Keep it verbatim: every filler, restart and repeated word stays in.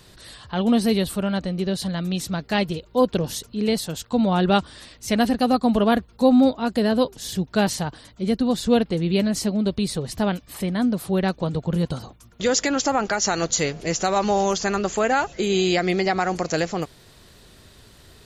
Algunos de ellos fueron atendidos en la misma calle. Otros, ilesos como Alba, se han acercado a comprobar cómo ha quedado su casa. Ella tuvo suerte, vivía en el segundo piso. Estaban cenando fuera cuando ocurrió todo. Yo es que no estaba en casa anoche. Estábamos cenando fuera y a mí me llamaron por teléfono.